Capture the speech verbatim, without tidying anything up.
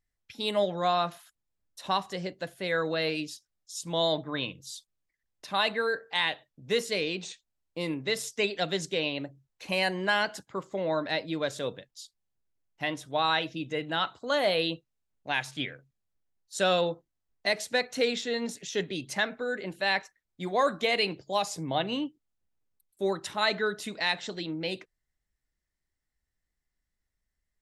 penal rough, tough to hit the fairways, small greens. Tiger at this age, in this state of his game, cannot perform at U S Opens. Hence why he did not play last year. So expectations should be tempered. In fact, you are getting plus money for Tiger to actually make